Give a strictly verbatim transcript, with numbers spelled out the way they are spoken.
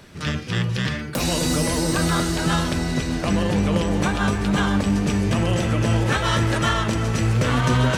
Come on, come on, come on, come on, come on, come on, come on, come on, come on, come on, come on, come on.